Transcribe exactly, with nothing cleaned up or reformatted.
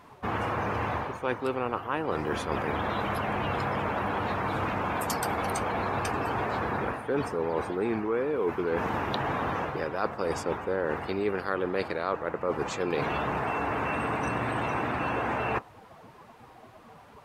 It's like living on an island or something. My fence almost leaned way over there. Yeah, that place up there. Can you even hardly make it out right above the chimney?